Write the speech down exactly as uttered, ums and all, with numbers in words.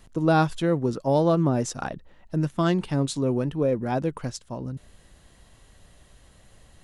The laughter was all on my side, and the fine counsellor went away rather crestfallen.